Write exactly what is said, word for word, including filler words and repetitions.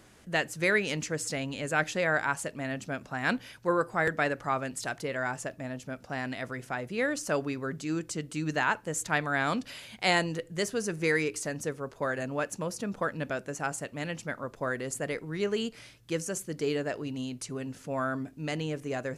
that's very interesting is actually our asset management plan. We're required by the province to update our asset management plan every five years. So we were due to do that this time around. And this was a very extensive report. And what's most important about this asset management report is that it really gives us the data that we need to inform many of the other